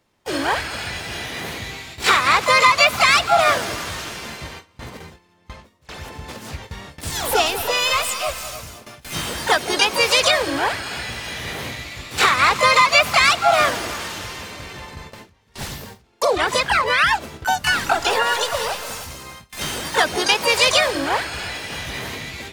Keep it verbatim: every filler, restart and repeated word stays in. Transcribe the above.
ハートラブサイクロン。先生らしく特別授業。ハートラブサイクロン。色気かな。お手本を見て。特別授業。